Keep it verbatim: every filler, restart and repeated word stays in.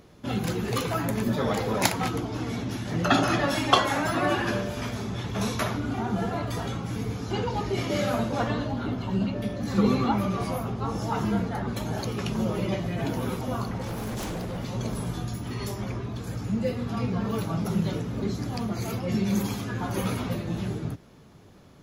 진짜 맛있어요. 진짜 오랜만에